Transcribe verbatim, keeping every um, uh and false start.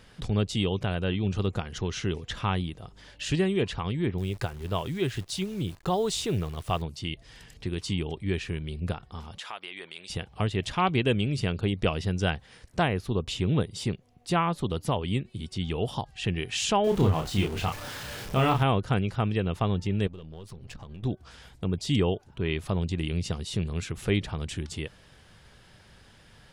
不同的机油带来的用车的感受是有差异的，时间越长越容易感觉到，越是精密高性能的发动机，这个机油越是敏感啊，差别越明显，而且差别的明显可以表现在怠速的平稳性、加速的噪音以及油耗，甚至烧多少机油上。当然还要看您看不见的发动机内部的磨损程度。那么机油对发动机的影响性能是非常的直接。